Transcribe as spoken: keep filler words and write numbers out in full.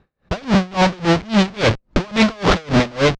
แล้วลองไปดูที่นี่ดิตัวนี้ก็โอเคเหมือนเอง